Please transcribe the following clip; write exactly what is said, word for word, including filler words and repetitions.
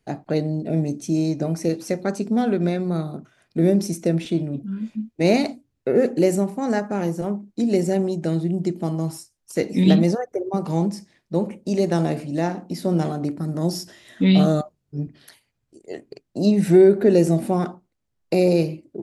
apprennent un métier. Donc, c'est, c'est pratiquement le même, euh, le même système chez nous. Mhm. Mais eux, les enfants, là, par exemple, il les a mis dans une dépendance. C'est, la Oui, maison est tellement grande, donc il est dans la villa, ils sont dans la dépendance. oui, Euh, il veut que les enfants aient